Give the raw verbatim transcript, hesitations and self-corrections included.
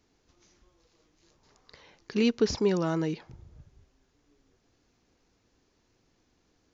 клипы с миланой